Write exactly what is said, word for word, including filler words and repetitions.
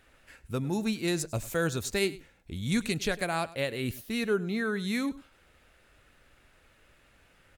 The movie is Affairs of State. You can check it out at a theater near you.